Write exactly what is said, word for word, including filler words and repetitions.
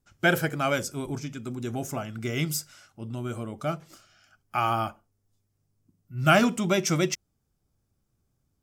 perfektná vec. Určite to bude vo Flying Games od nového roka. A na YouTube, čo väčšie